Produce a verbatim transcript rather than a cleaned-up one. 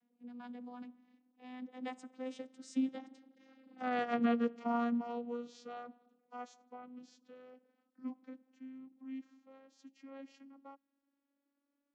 in a Monday morning, and, and that's a pleasure to see that. And at the time I was uh, asked by Mister Luca to brief a situation about